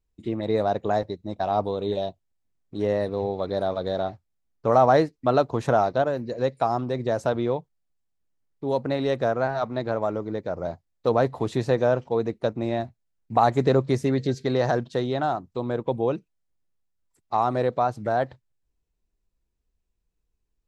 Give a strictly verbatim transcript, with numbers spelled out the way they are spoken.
कि मेरी work life इतनी खराब हो रही है, ये वो वगैरह वगैरह। थोड़ा भाई मतलब खुश रहा कर, ज- देख काम देख जैसा भी हो, तू अपने लिए कर रहा है, अपने घर वालों के लिए कर रहा है, तो भाई खुशी से कर, कोई दिक्कत नहीं है। बाकी तेरे को किसी भी चीज़ के लिए हेल्प चाहिए ना तो मेरे को बोल, आ मेरे पास बैठ।